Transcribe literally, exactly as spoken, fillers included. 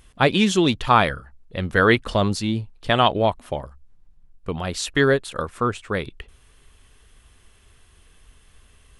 I easily tire, am very clumsy, cannot walk far, but my spirits are first-rate.